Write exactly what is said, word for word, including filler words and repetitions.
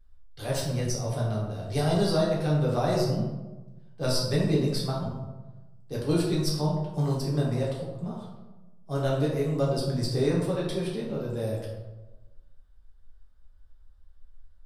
treffen jetzt aufeinander. Die eine Seite kann beweisen, dass wenn wir nichts machen, der Prüfdienst kommt und uns immer mehr Druck macht. Und dann wird irgendwann das Ministerium vor der Tür stehen oder der